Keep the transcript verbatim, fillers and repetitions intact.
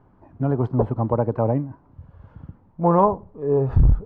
Nola ikusten duzu kanporaketa orain? Bueno, eh,